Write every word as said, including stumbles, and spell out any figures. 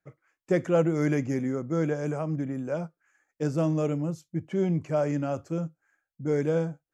Tekrar öyle geliyor. Böyle elhamdülillah ezanlarımız bütün kainatı böyle